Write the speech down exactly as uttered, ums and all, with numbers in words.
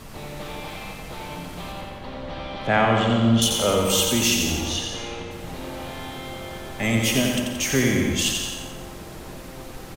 Thousands of species, ancient trees,